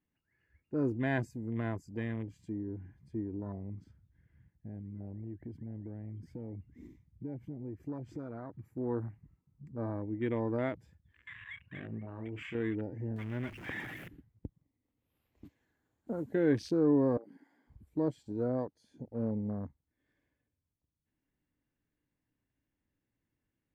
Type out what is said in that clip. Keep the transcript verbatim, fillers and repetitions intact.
does massive amounts of damage to your to your lungs and uh, mucous membrane. So definitely flush that out before uh, we get all that, and uh, we'll show you that here in a minute. Okay, so uh, flushed it out, and uh,